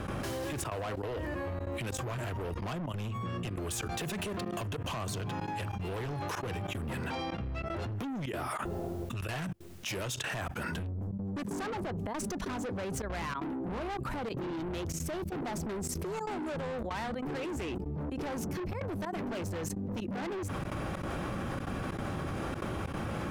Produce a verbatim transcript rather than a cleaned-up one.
It's how I roll, and it's why I rolled my money into a certificate of deposit at Royal Credit Union. Booyah! That just happened. With some of the best deposit rates around, Royal Credit Union makes safe investments feel a little wild and crazy. Because compared with other places, the earnings...